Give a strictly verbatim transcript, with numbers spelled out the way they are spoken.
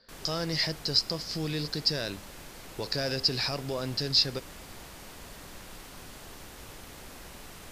قان حتى اصطفوا للقتال، وكادت الحرب أن تنشب